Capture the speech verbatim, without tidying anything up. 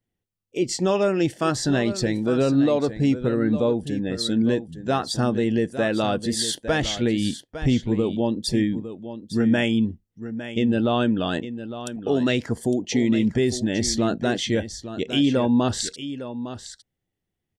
It's not only fascinating not only fascinating that a lot of people are involved in this, and li that's how they live their lives, especially people that want to remain in the limelight or make a fortune in business, like that's your, your Elon Musk.